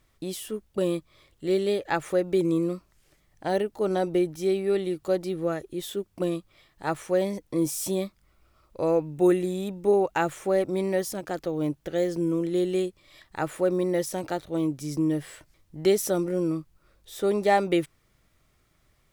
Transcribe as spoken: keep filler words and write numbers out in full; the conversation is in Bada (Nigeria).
isukpen lele afue beninu. Arikona bejie yoli Côte d'Ivoire isukpen afue ancien. Or Boli Ibo afue mille neuf cent quatre-vingt-treize nous lele afue mille neuf cent quatre-vingt-dix-neuf. Décembre nous. Sondiambe